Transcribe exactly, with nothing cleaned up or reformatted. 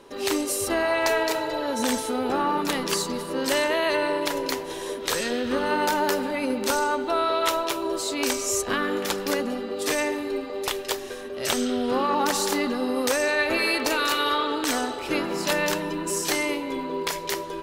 He says, and from it she fled. With every bubble she sank with a drink and washed it away down the kitchen sink.